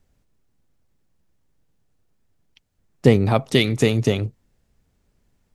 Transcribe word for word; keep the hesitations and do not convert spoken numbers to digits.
เจ๋งครับเจ๋งเจ๋งเจ๋ง